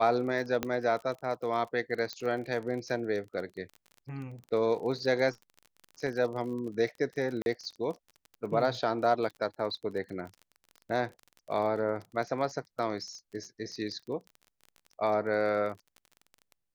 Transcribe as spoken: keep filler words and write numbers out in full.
भोपाल में जब मैं जाता था तो वहाँ पे एक रेस्टोरेंट है विंड्स एंड वेव करके। हम्म। तो उस जगह से जब हम देखते थे लेक्स को तो बड़ा हम्म। शानदार लगता था उसको देखना है। और अ, मैं समझ सकता हूँ इस इस इस चीज़ को। और